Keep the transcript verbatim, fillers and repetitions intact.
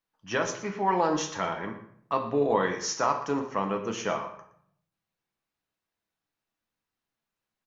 Just before lunchtime, a boy stopped in front of the shop.